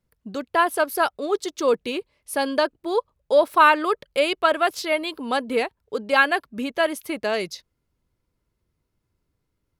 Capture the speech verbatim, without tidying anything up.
दूटा सबसँ ऊँच चोटी सन्दक्पू ओ फालुट एहि पर्वतश्रेणीक मध्य उद्यानक भीतर स्थित अछि।